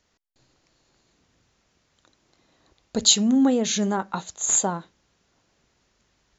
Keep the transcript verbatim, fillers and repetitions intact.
почему моя жена овца